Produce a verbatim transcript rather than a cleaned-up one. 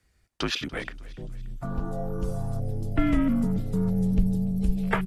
durch Lübeck.